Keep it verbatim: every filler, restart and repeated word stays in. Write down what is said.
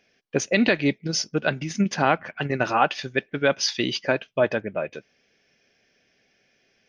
Das Endergebnis wird an diesem Tag an den Rat für Wettbewerbsfähigkeit weitergeleitet.